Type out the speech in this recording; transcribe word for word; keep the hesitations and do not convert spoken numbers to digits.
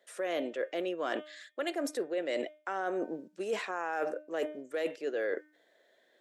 friend or anyone. When it comes to women, um, we have like regular